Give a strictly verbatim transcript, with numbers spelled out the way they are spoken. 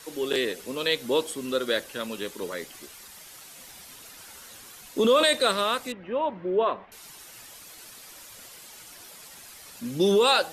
तो बोले, उन्होंने एक बहुत सुंदर व्याख्या मुझे प्रोवाइड की। उन्होंने कहा कि जो बुआ बुआ